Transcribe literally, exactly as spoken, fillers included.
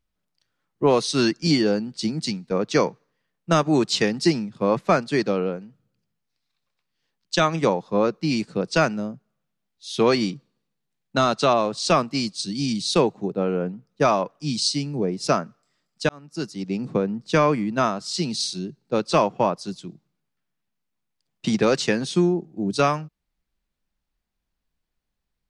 若是一人仅仅得救，那不前进和犯罪的人，将有何地可站呢？所以，那照上帝旨意受苦的人，要一心为善，将自己灵魂交于那信实的造化之主。彼得前书五章